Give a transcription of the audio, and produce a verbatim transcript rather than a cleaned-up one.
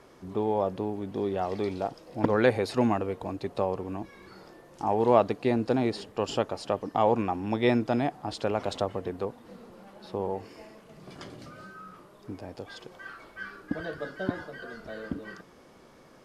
ದುಡ್ಡು ಅದು ಇದು ಯಾವುದೂ ಇಲ್ಲ, ಒಂದು ಒಳ್ಳೆ ಹೆಸರು ಮಾಡಬೇಕು ಅಂತಿತ್ತು ಅವ್ರಿಗೂ. ಅವರು ಅದಕ್ಕೆ ಅಂತಲೇ ಇಷ್ಟು ವರ್ಷ ಕಷ್ಟಪಟ್ಟು, ಅವ್ರು ನಮಗೆ ಅಂತಲೇ ಅಷ್ಟೆಲ್ಲ ಕಷ್ಟಪಟ್ಟಿದ್ದು. ಸೊ ಇಂತಾಯಿತು ಅಷ್ಟೇ.